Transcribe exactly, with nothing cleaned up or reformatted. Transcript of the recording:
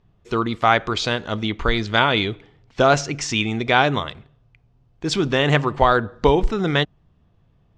thirty-five percent of the appraised value, thus exceeding the guideline. This would then have required both of the mentioned